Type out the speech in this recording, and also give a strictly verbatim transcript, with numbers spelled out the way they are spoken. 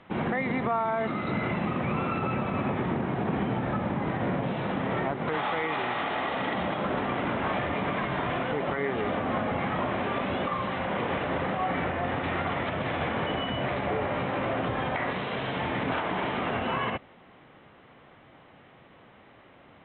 Crazy bus. That's pretty crazy. Pretty crazy.